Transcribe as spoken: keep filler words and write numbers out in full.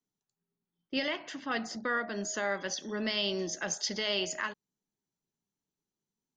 The electrified suburban service remains as today's